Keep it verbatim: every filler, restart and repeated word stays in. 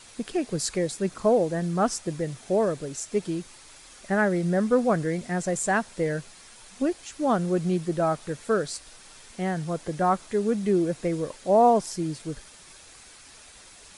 The cake was scarcely cold and must have been horribly sticky, and I remember wondering as I sat there which one would need the doctor first, and what the doctor would do if they were all seized with